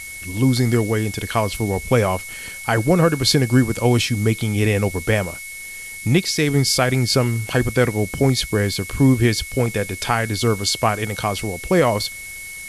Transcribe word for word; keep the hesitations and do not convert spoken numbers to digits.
losing their way into the college football playoff, I one hundred percent agree with O S U making it in over Bama. Nick Saban citing some hypothetical point spreads to prove his point that the Tide deserve a spot in the college football playoffs